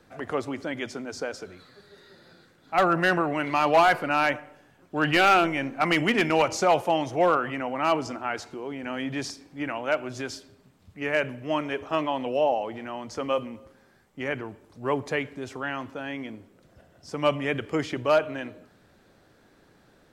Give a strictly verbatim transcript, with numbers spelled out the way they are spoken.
because we think it's a necessity. I remember when my wife and I were young, and I mean, we didn't know what cell phones were, you know, when I was in high school. You know, you just, you know, that was just, you had one that hung on the wall, you know, and some of them, you had to rotate this round thing, and some of them you had to push a button, and